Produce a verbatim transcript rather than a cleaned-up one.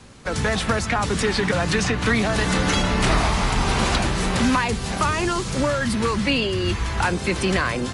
A bench press competition because I just hit three hundred. My final words will be, I'm fifty-nine.